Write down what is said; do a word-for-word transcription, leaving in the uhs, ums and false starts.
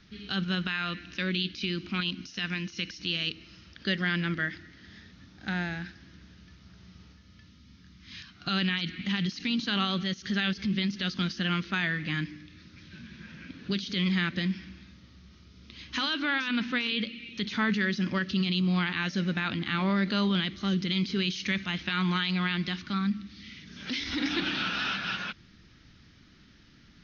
of about thirty-two point seven six eight, good round number. Uh, oh, and I had to screenshot all of this because I was convinced I was going to set it on fire again, which didn't happen. However, I'm afraid the charger isn't working anymore as of about an hour ago when I plugged it into a strip I found lying around DEF CON.